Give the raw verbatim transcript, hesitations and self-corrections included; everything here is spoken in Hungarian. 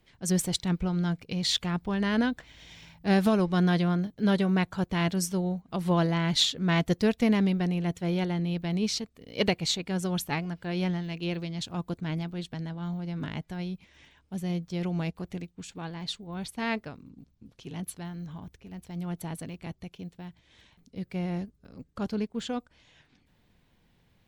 az összes templomnak és kápolnának. Valóban nagyon, nagyon meghatározó a vallás, már a történelmében, illetve jelenében is. Hát érdekessége az országnak a jelenleg érvényes alkotmányában is benne van, hogy a máltai az egy római katolikus vallású ország, kilencvenhat-kilencvennyolc százalékát tekintve ők katolikusok.